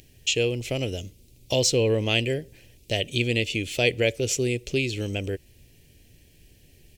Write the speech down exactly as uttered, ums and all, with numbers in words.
show in front of them. Also a reminder that even if you fight recklessly, please remember